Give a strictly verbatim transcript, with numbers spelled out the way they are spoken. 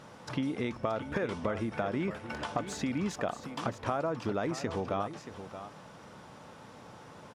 की एक बार फिर बढ़ी तारीख। अब सीरीज का अठारह जुलाई से होगा